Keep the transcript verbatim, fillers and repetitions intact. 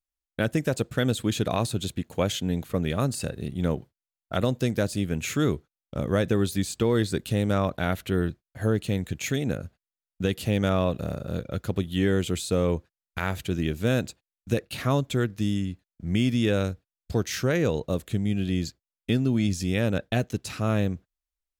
And I think that's a premise we should also just be questioning from the onset. You know, I don't think that's even true, uh, right? There was these stories that came out after Hurricane Katrina. They came out uh, a couple years or so after the event that countered the media portrayal of communities in Louisiana at the time